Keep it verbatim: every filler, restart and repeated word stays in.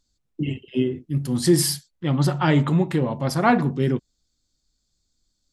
Eh, entonces, digamos, ahí como que va a pasar algo, pero